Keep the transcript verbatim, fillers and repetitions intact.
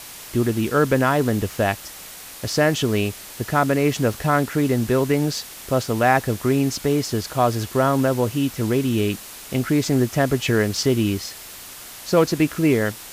due to the urban island effect. Essentially, the combination of concrete and buildings, plus the lack of green spaces causes ground-level heat to radiate, increasing the temperature in cities. So to be clear,